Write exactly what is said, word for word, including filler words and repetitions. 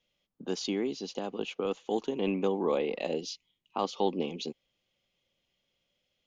The series established both Fulton and Milroy as household names in the area.